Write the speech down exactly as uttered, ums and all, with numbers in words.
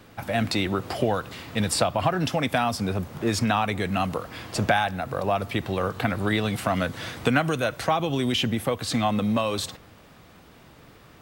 empty report in itself. one hundred twenty thousand is, is not a good number. It's a bad number. A lot of people are kind of reeling from it. The number that probably we should be focusing on the most